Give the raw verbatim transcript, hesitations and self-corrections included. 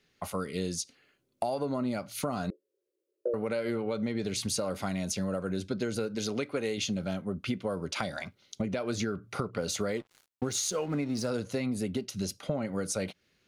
offer is all the money up front, or whatever, well, maybe there's some seller financing or whatever it is, but there's a there's a liquidation event where people are retiring. Like that was your purpose, right? There's so many of these other things that get to this point where it's like,